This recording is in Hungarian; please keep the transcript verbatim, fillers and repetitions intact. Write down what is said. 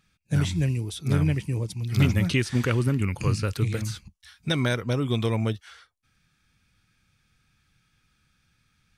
Nem, nem is nem nyúlsz, nem, nem is nyúlhatsz mondjuk. Minden kész munkához nem nyúlunk hozzá többet. Igen. Nem, mert, mert úgy gondolom, hogy